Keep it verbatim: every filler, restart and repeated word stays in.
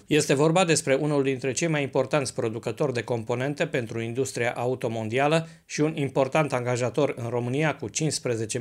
Este vorba despre unul dintre cei mai importanți producători de componente pentru industria auto mondială și un important angajator în România cu cincisprezece